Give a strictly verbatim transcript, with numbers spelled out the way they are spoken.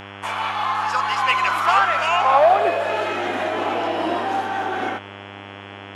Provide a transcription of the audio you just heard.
He's, on, he's making a front.